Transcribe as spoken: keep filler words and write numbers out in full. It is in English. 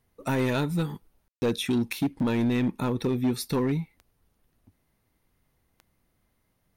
I have that you'll keep my name out of your story?